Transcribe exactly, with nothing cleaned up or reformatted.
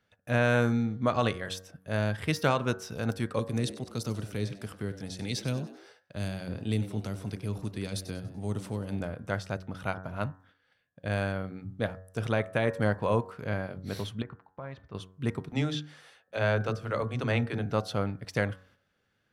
Um, maar allereerst, uh, gisteren hadden we het uh, natuurlijk ook in deze podcast over de vreselijke gebeurtenissen in Israël. Uh, Lynn vond daar vond ik heel goed de juiste woorden voor en uh, daar sluit ik me graag bij aan. Um, ja, tegelijkertijd merken we ook uh, met onze blik op campagnes, met onze blik op het nieuws, uh, dat we er ook niet omheen kunnen dat zo'n externe